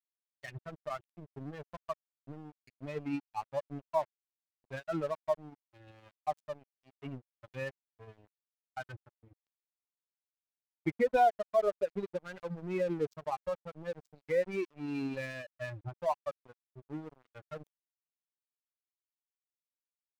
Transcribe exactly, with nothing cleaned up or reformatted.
يعني خمسة وعشرين في المية فقط من إجمالي أعضاء النقابة، وده أقل رقم حصل في أي انتخابات عدد تقريبا. بكده تقرر تأجيل الجمعية العمومية ل سبعتاشر مارس الجاري اللي هتعقد حضور خمسة